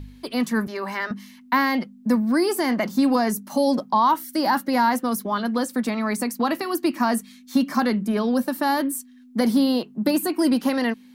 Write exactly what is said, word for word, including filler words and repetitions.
interview him. And the reason that he was pulled off the F B I's most wanted list for January sixth, what if it was because he cut a deal with the feds? That he basically became an